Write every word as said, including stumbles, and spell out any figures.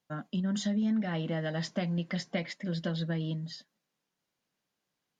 I no en sabien gaire, de les tècniques tèxtils dels veïns.